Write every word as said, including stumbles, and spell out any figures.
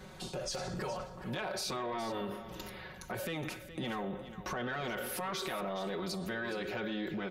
But sorry, go on. Yeah, so um, I think, you know, primarily when I first got on, it was very like heavy with